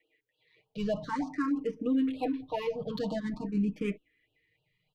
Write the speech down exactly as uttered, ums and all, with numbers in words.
Dieser Preiskampf ist nur mit Kämpfpreisen unter der Rentabilität